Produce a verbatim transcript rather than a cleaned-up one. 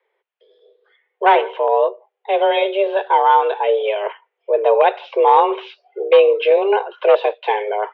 Rainfall averages around a year, with the wettest months being June through September.